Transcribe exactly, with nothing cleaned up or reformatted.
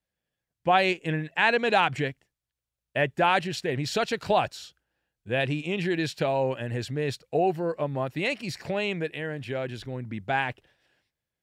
by an inanimate object at Dodger Stadium. He's such a klutz that he injured his toe and has missed over a month. The Yankees claim that Aaron Judge is going to be back